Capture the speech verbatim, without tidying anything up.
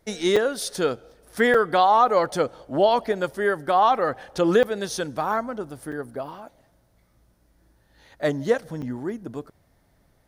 is to fear God or to walk in the fear of God or to live in this environment of the fear of God. And yet when you read the book